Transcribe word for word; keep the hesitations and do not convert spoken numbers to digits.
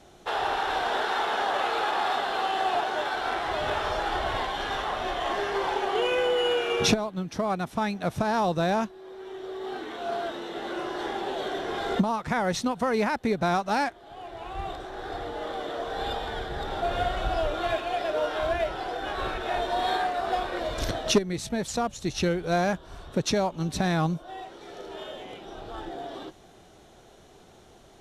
Cheltenham trying to feint a foul there. Mark Harris not very happy about that. Jimmy Smith substitute there for Cheltenham Town.